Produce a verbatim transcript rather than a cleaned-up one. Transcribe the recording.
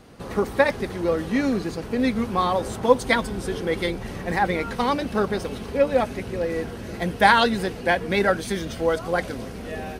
perfect, if you will, or use this affinity group model, spokes council decision making, and having a common purpose that was clearly articulated and values that, that made our decisions for us collectively.